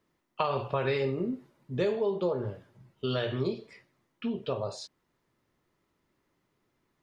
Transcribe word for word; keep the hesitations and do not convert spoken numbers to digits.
Al parent, Déu el dóna; l'amic, tu te l'has.